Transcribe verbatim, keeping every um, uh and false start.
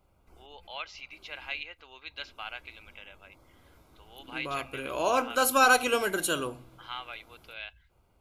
वो और सीधी चढ़ाई है तो वो भी दस बारह किलोमीटर है भाई, तो वो भाई बाप रे, और दस बारह किलोमीटर चलो। हाँ भाई वो तो है,